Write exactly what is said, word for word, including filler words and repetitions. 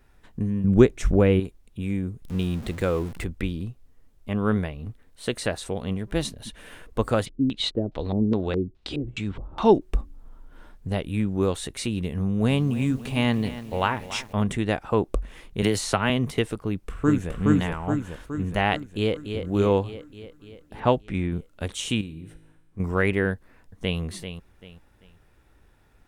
which way you need to go to be and remain successful in your business, because each step along the way gives you hope that you will succeed. And when you can latch onto that hope, it is scientifically proven now that it will help you achieve greater things.